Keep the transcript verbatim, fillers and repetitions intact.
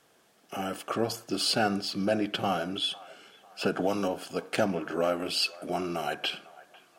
"I've crossed the sands many times," said one of the camel drivers one night.